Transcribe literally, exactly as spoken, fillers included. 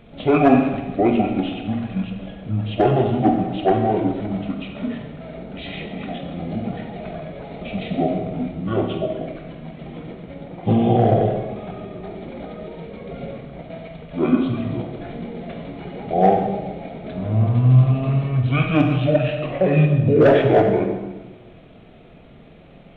Zweimal, ich weiß euch, dass es möglich ist, mit zweimal Silberblick, zweimal Filmtext zu pushen. Das ist, das ist nicht mehr möglich. Das ist sogar mehr als machbar. Ah. Ja, jetzt nicht mehr. Ah. Hm, seht ihr, wieso ich kein Bohrschlag bin?